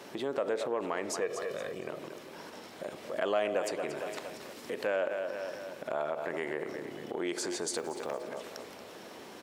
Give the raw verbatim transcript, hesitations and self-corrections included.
পিছনে তাদের সবার মাইন্ডসেট ইউনো অ্যালাইন্ড আছে কিনা এটা আপনাকে ওই এক্সারসাইজটা করতে হবে।